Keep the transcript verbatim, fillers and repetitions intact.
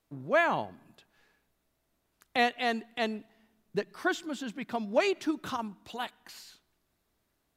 overwhelmed. And, and, and that Christmas has become way too complex